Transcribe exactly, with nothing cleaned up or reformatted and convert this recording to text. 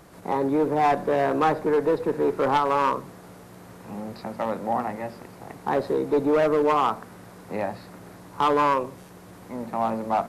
And you've had uh, muscular dystrophy for how long? Mm, since I was born, I guess. I see. Did you ever walk? Yes. How long? Until I was about